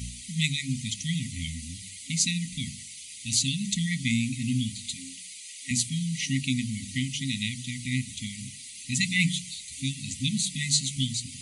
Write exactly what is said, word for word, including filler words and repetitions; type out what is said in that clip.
Mingling with his tribe, however, he sat apart, a solitary being in a multitude, his form shrinking into a crouching and abject attitude, as if anxious to fill as little space as possible.